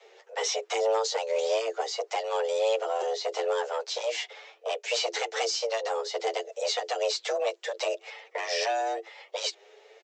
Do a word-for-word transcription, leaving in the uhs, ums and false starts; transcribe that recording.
bah, c'est tellement singulier, quoi. C'est tellement libre, c'est tellement inventif. Et puis c'est très précis dedans. C'est-à-dire qu'ils s'autorisent tout, mais tout est le jeu, l'histoire.